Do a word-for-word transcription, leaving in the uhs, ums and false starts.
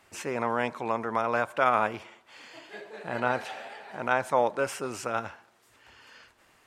seeing a wrinkle under my left eye, and I and I thought, this is uh,